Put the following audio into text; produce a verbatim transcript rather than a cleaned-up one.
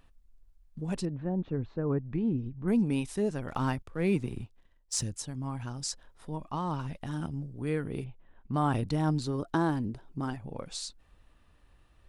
"What adventure so it be? Bring me thither, I pray thee," said Sir Marhaus, "for I am weary, my damsel and my horse."